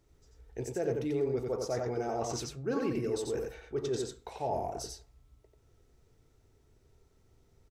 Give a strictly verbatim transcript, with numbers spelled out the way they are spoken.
instead of dealing with what psychoanalysis really deals with, which is cause.